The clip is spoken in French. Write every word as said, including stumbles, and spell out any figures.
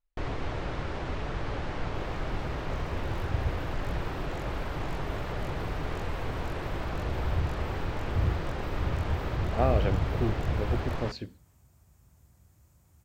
Ah, j'aime beaucoup, j'aime beaucoup le principe.